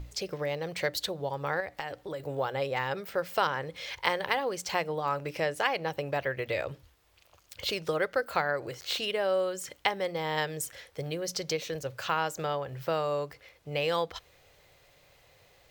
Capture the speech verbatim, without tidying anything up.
take random trips to Walmart at like one a.m. for fun, and I'd always tag along because I had nothing better to do. She'd load up her cart with Cheetos, M and M's, the newest editions of Cosmo and Vogue, nail polish.